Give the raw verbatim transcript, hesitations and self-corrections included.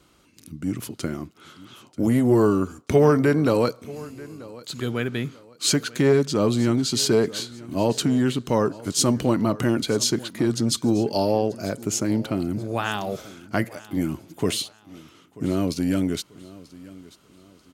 A beautiful town. We were poor and didn't know it. Poor and didn't know it. It's a good way to be. Six kids. I was the youngest of six, all two years apart. At some point, my parents had six kids in school, all at the same time. Wow. I, you know, of course, you know, I was the youngest.